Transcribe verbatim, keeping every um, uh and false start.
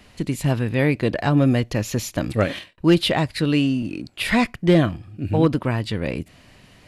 Cities have a very good alma mater system, right, which actually track down mm-hmm. all the graduates.